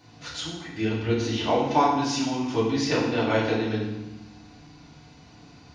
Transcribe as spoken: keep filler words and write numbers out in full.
Zug wären plötzlich Raumfahrtmissionen von bisher unerreichter Dimension